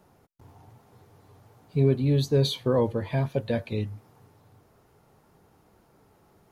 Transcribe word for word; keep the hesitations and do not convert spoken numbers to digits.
He would use this for over half a decade.